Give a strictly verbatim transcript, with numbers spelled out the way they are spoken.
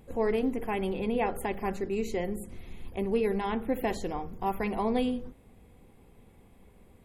reporting, declining any outside contributions, and we are non-professional, offering only